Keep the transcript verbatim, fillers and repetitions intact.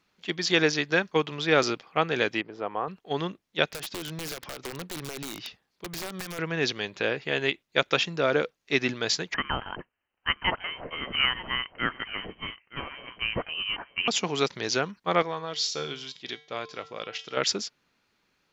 Ki biz gələcəkdə kodumuzu yazıb run elədiyimiz zaman onun yaddaşda özünü necə apardığını bilməliyik. Bu bizə memory managementə, yəni yaddaşın idarə edilməsinə kömək. Çox uzatmayacağım. Maraqlanarsa özünüz girib daha ətraflı araşdırarsınız.